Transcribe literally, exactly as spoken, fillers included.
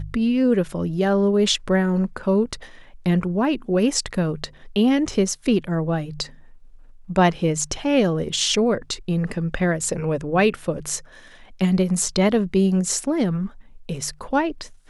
beautiful yellowish-brown coat and white waistcoat, and his feet are white. But his tail is short in comparison with Whitefoot's, and instead of being slim, is quite